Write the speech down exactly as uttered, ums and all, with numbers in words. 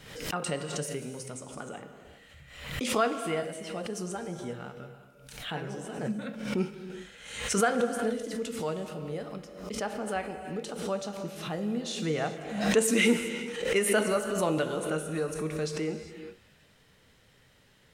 Authentisch, deswegen muss das auch mal sein. Ich freue mich sehr, dass ich heute Susanne hier habe. Hallo Susanne. Susanne, du bist eine richtig gute Freundin von mir und ich darf mal sagen, Mütterfreundschaften fallen mir schwer. Deswegen ist das was Besonderes, dass wir uns gut verstehen.